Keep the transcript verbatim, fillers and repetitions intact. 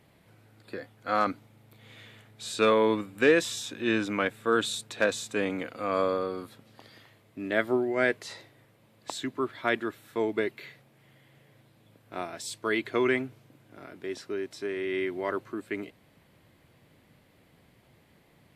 Okay, um, so this is my first testing of Neverwet super hydrophobic uh, spray coating. Uh, basically it's a waterproofing